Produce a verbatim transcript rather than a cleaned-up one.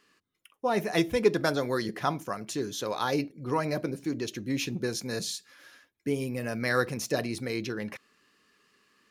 Well, I, th- I think it depends on where you come from too. So I, growing up in the food distribution business, being an American studies major in